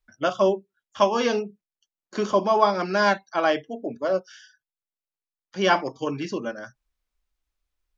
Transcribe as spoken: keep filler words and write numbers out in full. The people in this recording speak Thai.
แล้วเขาเขาก็ยังคือเขามาวางอำนาจอะไรพวกผมก็พยายามอดทนที่สุดแล้วนะ